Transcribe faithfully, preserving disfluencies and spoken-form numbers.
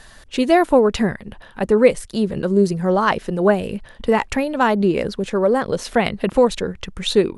She therefore returned, at the risk even of losing her life in the way, to that train of ideas which her relentless friend had forced her to pursue.